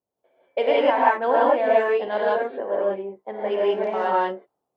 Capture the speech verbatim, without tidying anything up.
It impacts military and other facilities in Lake Huron